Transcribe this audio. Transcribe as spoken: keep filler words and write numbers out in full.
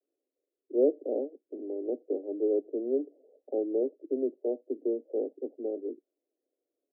Words are, in my not so humble opinion, our most inexhaustible source of knowledge.